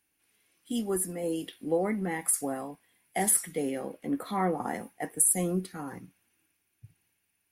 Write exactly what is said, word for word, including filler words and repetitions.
He was made Lord Maxwell, Eskdale and Carlisle at the same time.